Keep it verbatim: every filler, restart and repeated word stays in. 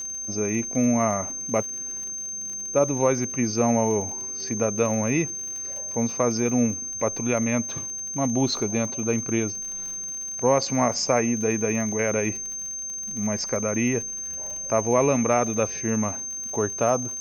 aí com a dado voz e prisão ao cidadão aí, fomos fazer um patrulhamento, uma busca dentro da empresa, próximo à saída aí da Anhanguera aí, uma escadaria, tava o alambrado da firma cortado,